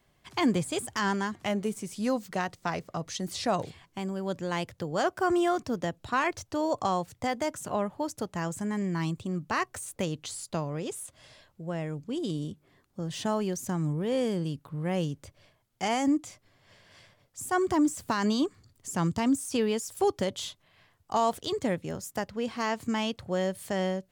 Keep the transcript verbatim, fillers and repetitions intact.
And this is Anna. And this is You've Got Five Options show. And we would like to welcome you to the part two of TEDx Aarhus twenty nineteen Backstage Stories, where we will show you some really great and sometimes funny, sometimes serious footage of interviews that we have made with uh,